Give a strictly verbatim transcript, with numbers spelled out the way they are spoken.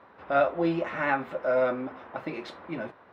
Uh, we have, um, I think, you know,